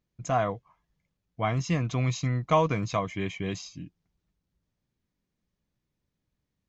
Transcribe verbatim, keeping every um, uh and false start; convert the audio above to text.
在完县中心高等小学学习。